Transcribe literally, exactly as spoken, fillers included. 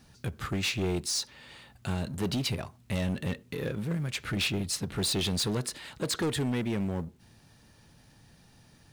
appreciates uh, the detail and uh, uh, very much appreciates the precision. So let's let's go to maybe a more